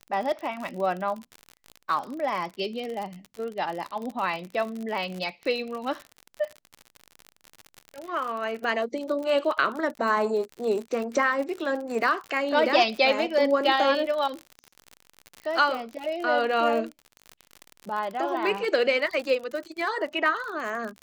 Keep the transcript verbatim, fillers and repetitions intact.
Bà thích Phan Mạnh Quỳnh hông? Ổng là, kiểu như là, tôi gọi là ông hoàng trong làng nhạc phim luôn á. Đúng rồi, bài đầu tiên tôi nghe của ổng là bài gì gì chàng trai viết lên gì đó, cây Có gì đó, chàng trai bà viết tôi lên quên cây, tên. đúng hông? Có Ờ, chàng trai viết ờ lên rồi. cây. Bài đó Tôi không biết là cái tựa đề nó là gì mà tôi chỉ nhớ được cái đó thôi à.